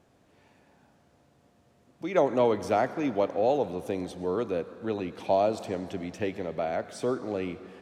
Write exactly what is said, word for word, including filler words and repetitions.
We don't know exactly what all of the things were that really caused him to be taken aback. Certainly,